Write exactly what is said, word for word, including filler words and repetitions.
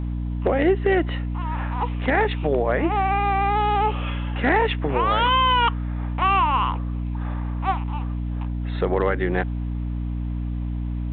What is it? Cash boy? Cash boy? So what do I do now?